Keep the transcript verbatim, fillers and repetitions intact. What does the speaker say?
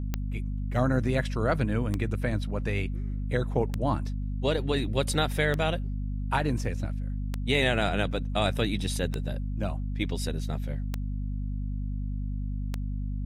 garner the extra revenue and give the fans what they, air quote, want. What, what What's not fair about it? I didn't say it's not fair. Yeah, no, no, no, but oh, I thought you just said that. that. No. People said it's not fair.